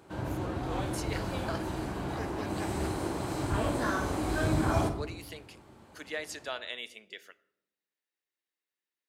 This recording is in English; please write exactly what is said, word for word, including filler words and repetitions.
What do you think? Could Yates have done anything different?